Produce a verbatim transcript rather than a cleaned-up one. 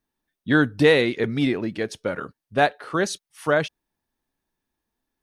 your day immediately gets better. That crisp, fresh